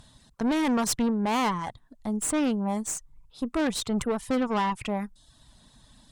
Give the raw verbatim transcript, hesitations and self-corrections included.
The man must be mad, and saying this, he burst into a fit of laughter.